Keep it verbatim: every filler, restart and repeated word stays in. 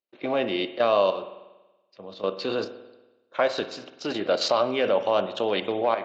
因为你要怎么说，就是开始自自己的商业的话，你作为一个外